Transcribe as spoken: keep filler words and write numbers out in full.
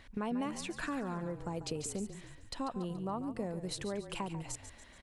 My master Chiron, replied Jason, taught me long ago the story of Cadmus.